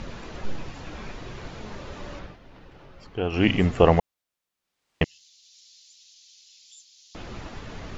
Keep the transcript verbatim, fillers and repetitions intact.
Скажи информацию.